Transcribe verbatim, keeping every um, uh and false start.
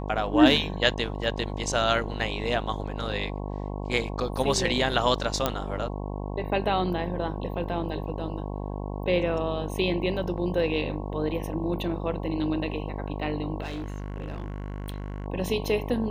Paraguay ya te, ya te empieza a dar una idea más o menos de que, cómo sí, serían las otras zonas, ¿verdad? Le falta onda, es verdad, le falta onda, le falta onda. Pero sí, entiendo tu punto de que podría ser mucho mejor teniendo en cuenta que es la capital de un país. Pero, pero sí, che, esto es